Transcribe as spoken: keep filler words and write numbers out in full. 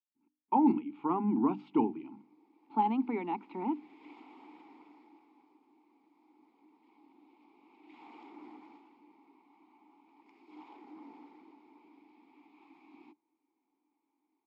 Only from Rust-Oleum. Planning for your next trip?